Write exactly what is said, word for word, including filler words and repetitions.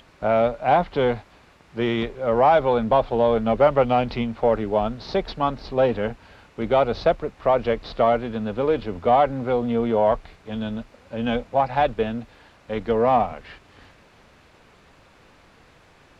Uh, after the arrival in Buffalo in November nineteen forty-one, six months later, we got a separate project started in the village of Gardenville, New York, in, an, in a, what had been a garage.